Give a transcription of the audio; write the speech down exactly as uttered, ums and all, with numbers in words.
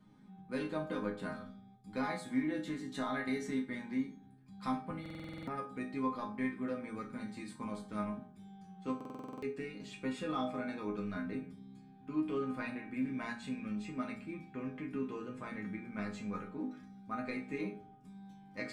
Welcome to our channel. Guys, video చేసి చాలా days అయిపోయింది. కంపెనీ ప్రతి ఒక్క అప్డేట్ కూడా మీ వరకు నేను తీసుకొని వస్తాను. సో అయితే స్పెషల్ ఆఫర్ అనేది ఒకటి ఉందండి. Two thousand five hundred BB matching నుంచి మనకి twenty two thousand five hundred BB matching వరకు మనకైతే